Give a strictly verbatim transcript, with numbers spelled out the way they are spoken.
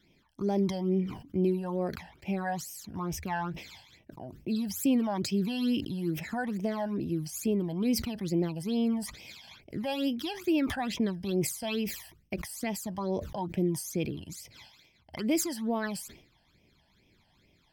London, New York, Paris, Moscow. You've seen them on T V, you've heard of them, you've seen them in newspapers and magazines. They give the impression of being safe, accessible, open cities. This is why